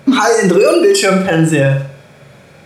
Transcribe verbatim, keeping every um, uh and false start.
Halt den Röhrenbildschirmfernseher.